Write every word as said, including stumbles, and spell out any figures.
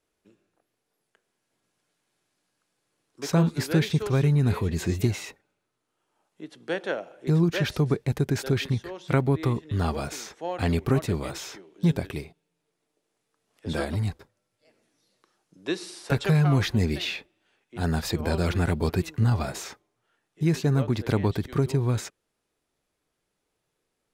Сам источник творения находится здесь. И лучше, чтобы этот источник работал на вас, а не против вас. Не так ли? Да или нет? Такая мощная вещь, она всегда должна работать на вас. Если она будет работать против вас,